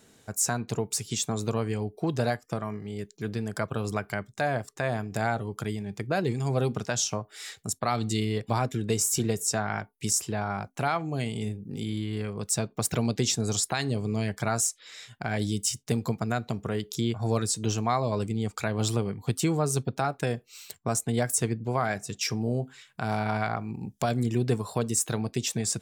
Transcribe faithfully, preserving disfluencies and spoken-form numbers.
Центру психічного здоров'я УКУ, директором і людиною, яка привезла КПТ, ФТ, МДР в Україну і так далі. Він говорив про те, що насправді багато людей зціляться після травми, і, і оце посттравматичне зростання, воно якраз є тим компонентом, про який говориться дуже мало, але він є вкрай важливим. Хотів вас запитати, власне, як це відбувається, чому е, певні люди виходять з травматичної ситуації,